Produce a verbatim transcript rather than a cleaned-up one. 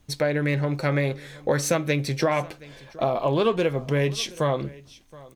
Spider-Man Homecoming or something to drop uh, a little bit of a bridge from